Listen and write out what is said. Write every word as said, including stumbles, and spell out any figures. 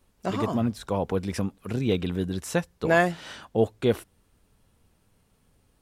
Aha. Vilket man inte ska ha på ett liksom regelvidrigt sätt då. Nej. Och